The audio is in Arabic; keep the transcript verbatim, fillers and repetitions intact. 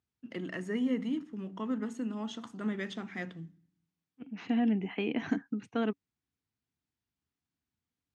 الأذية دي في مقابل بس إن هو الشخص ده ما يبعدش عن حياتهم. فعلًا دي حقيقة باستغرب